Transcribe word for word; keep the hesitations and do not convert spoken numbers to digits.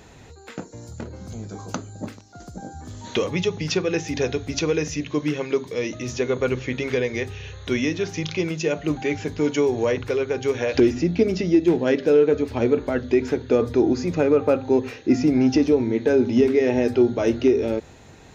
ये देखो, तो अभी जो पीछे वाले सीट है, तो पीछे वाले सीट को भी हम लोग इस जगह पर फिटिंग करेंगे। तो ये जो सीट के नीचे आप लोग देख सकते हो जो व्हाइट कलर का जो है, तो इस सीट के नीचे ये जो व्हाइट कलर का जो फाइबर पार्ट देख सकते हो आप, तो उसी फाइबर पार्ट को इसी नीचे जो मेटल दिए गए हैं तो बाइक के